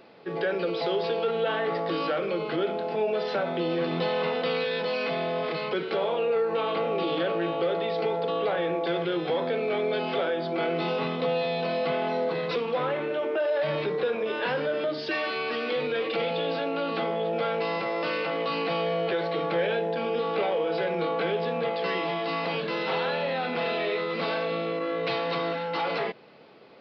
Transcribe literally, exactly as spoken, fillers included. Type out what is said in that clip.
And I'm so civilized, cause I'm a good homo sapien. But all around me everybody's multiplying till they're walking around like flies, man. So I'm no better than the animals sitting in their cages in the zoos, man. Cause compared to the flowers and the birds in the trees, I am unique, man.